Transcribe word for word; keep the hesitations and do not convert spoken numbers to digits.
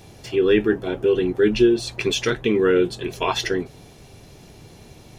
He labored by building bridges, constructing roads, and fostering